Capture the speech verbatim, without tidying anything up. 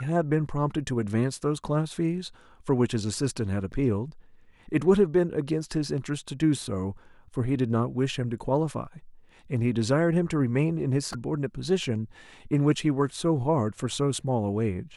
had been prompted to advance those class fees, for which his assistant had appealed, it would have been against his interest to do so, for he did not wish him to qualify, and he desired him to remain in his subordinate position, in which he worked so hard for so small a wage.